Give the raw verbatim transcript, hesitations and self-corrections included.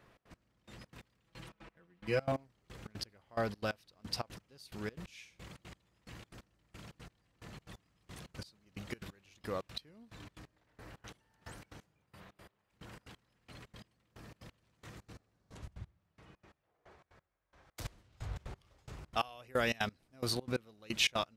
There we go. We're going to take a hard left on top of this ridge. This will be the good ridge to go up to. Oh, here I am. That was a little bit of a late shot,